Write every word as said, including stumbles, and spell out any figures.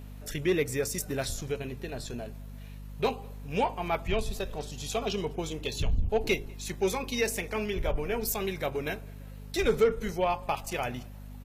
attribuer l'exercice de la souveraineté nationale. Donc, moi, en m'appuyant sur cette constitution-là, je me pose une question. Ok, supposons qu'il y ait cinquante mille Gabonais ou cent mille Gabonais qui ne veulent plus voir partir Ali.